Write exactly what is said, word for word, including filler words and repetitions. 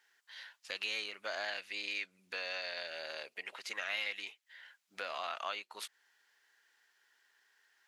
سجاير بقى، فيب ب- بنيكوتين عالي، بايكوس.